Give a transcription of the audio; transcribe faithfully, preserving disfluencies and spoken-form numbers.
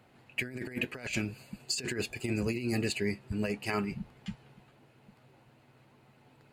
During the Great Depression, citrus became the leading industry in Lake County.